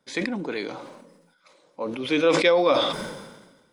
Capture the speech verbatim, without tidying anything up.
उसे गर्म करेगा और दूसरी तरफ क्या होगा,